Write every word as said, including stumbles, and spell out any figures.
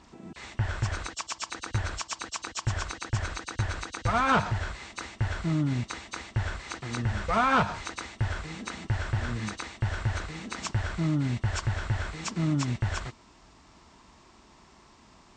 Ah! Mm. Ah! Mm. Mm.